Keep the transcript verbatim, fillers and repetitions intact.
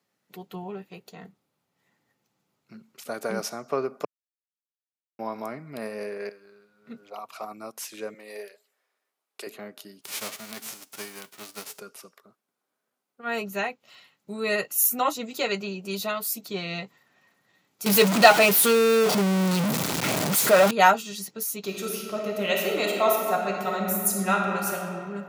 autour, là, fait que... C'est intéressant, pas de pas moi-même, mais j'en prends note si jamais quelqu'un qui, qui cherche une activité plus de ce type-là. Ouais, exact. Ou euh, sinon, j'ai vu qu'il y avait des, des gens aussi qui, euh, qui faisaient beaucoup de la peinture ou du coloriage. Je sais pas si c'est quelque chose qui pourrait t'intéresser, mais je pense que ça peut être quand même stimulant pour le cerveau, là.